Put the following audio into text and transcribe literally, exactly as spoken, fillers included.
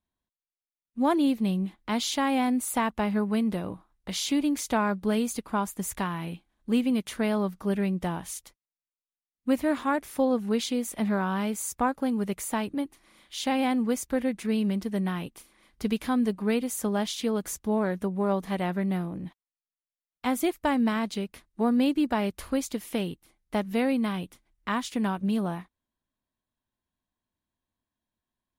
One evening, as Cheyenne sat by her window, a shooting star blazed across the sky, leaving a trail of glittering dust. With her heart full of wishes and her eyes sparkling with excitement, Cheyenne whispered her dream into the night, to become the greatest celestial explorer the world had ever known. As if by magic, or maybe by a twist of fate, that very night, astronaut Mila